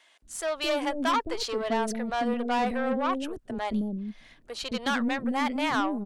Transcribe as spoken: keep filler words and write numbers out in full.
Sylvia had thought that she would ask her mother to buy her a watch with the money, but she did not remember that now.